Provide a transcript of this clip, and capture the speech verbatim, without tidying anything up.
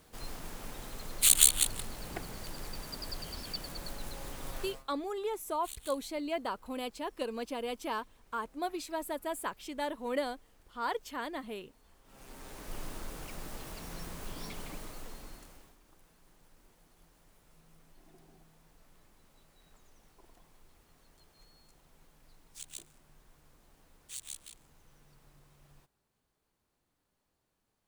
ती अमूल्य सॉफ्ट कौशल्यं दाखवण्याच्या कर्मचाऱ्याच्या आत्मविश्वासाचा साक्षीदार होणं फार छान आहे.